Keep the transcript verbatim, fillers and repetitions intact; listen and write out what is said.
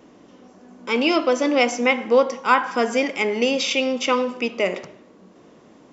I knew a person who has met both Art Fazil and Lee Shih Shiong Peter.